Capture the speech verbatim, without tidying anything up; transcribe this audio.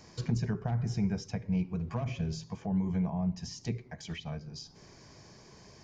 Consider practicing this technique with brushes before moving on to stick exercises.